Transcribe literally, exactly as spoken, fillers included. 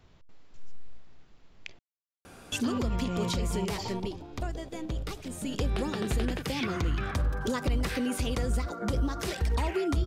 Slew of people chasing after me. Further than the eye can see, it runs in the family. Blocking and knocking these haters out with my click. All we need